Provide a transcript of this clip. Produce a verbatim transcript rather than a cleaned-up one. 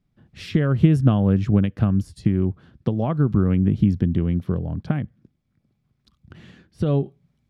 share his knowledge when it comes to the lager brewing that he's been doing for a long time. So